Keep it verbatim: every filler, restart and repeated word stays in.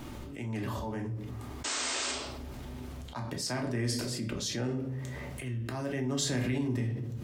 en el joven. A pesar de esta situación, el padre no se rinde